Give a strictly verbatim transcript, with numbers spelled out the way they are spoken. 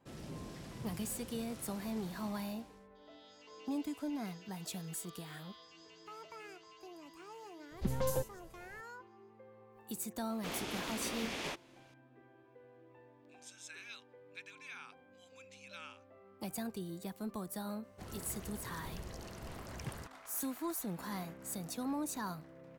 我嘅世界總係美好嘅，面對困難完全唔是驚。爸爸，定係太陽我做唔到。一直到我自己好似。唔是誰，我哋倆冇問題啦。我將第一份保障一次獨裁，舒服存款，成就夢想。